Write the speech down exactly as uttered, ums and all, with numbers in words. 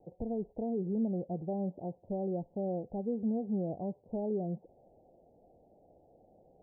The survey story Humanly Advanced Australia Fair covers Australians